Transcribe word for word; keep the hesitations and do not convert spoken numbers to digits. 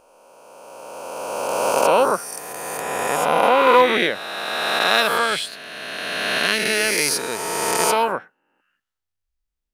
Over here. First. It's over.